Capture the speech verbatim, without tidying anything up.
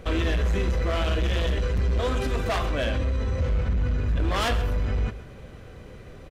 Oh yeah, this bro, yeah. No one gives a fuck, man. In life,